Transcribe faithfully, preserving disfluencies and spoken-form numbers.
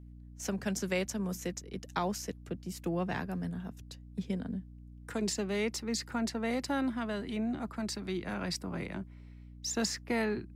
som konservator må sætte et afsæt på de store værker, man har haft i hænderne. Konservator, hvis konservatoren har været inde og konservere og restaurere, så skal